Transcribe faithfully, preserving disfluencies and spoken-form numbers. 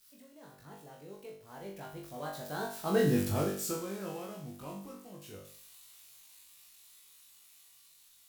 જોઈને આઘાત લાગ્યો કે ભારે ટ્રાફિક હોવા છતાં અમે નિર્ધારિત સમયે અમારા મુકામ પર પહોંચ્યા.